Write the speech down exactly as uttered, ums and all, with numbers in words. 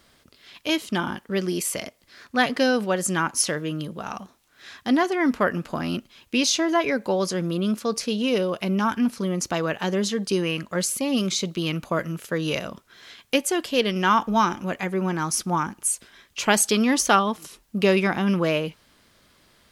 If not, release it. Let go of what is not serving you well. Another important point, be sure that your goals are meaningful to you and not influenced by what others are doing or saying should be important for you. It's okay to not want what everyone else wants. Trust in yourself, go your own way.